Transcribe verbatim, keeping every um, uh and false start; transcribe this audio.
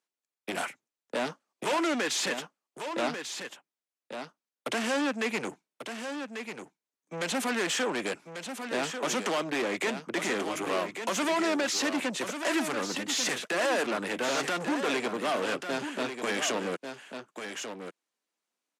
i nat. Ja. Vågnede med et sæt. Ja. Vågnede ja. med et sæt. Ja. Og der havde jeg den ikke endnu. Og der havde jeg den ikke endnu. Men så faldt jeg i søvn igen. Men så faldt jeg ja. i søvn Og så drømte jeg igen. Ja. Men det kan jeg jo også høre. Og så vågnede jeg med et sæt igen. Hvad er det for noget med dit sæt? Der er et eller andet her. Der er en hund, der ligger begravet her. Ja. Ja. Går jeg ikke så med. Går jeg ikke så med.